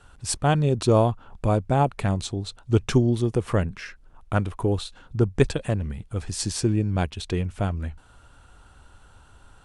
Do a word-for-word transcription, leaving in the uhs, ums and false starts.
The Spaniards are, by bad counsels, the tools of the French, and of course the bitter enemy of His Sicilian Majesty and family.